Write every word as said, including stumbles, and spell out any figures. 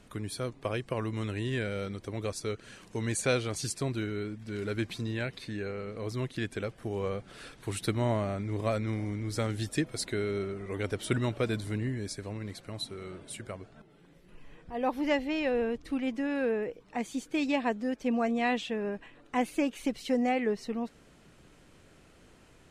connu ça pareil par l'aumônerie, euh, notamment grâce au message insistant de, de l'abbé Pinilla qui euh, heureusement qu'il était là pour, euh, pour justement euh, nous, nous, nous inviter parce que je ne regrette absolument pas d'être venu et c'est vraiment une expérience euh, superbe. Alors vous avez euh, tous les deux euh, assisté hier à deux témoignages euh, assez exceptionnels selon